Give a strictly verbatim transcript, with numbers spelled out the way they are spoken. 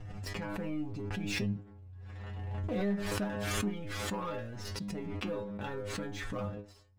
caffeine depletion, air fat-free fryers to take the guilt out of French fries.